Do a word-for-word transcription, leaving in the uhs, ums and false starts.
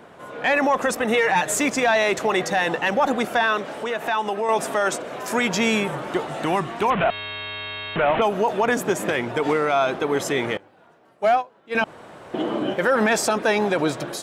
Andrew Moore Crispin here at C T I A twenty ten, and what have we found? We have found the world's first three G do door doorbell. So what, what is this thing that we're, uh, that we're seeing here? Well, you know, have you ever missed something that was